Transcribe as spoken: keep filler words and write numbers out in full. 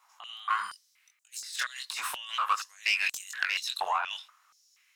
Um, I started to fall in love with writing again. I mean, it took a while.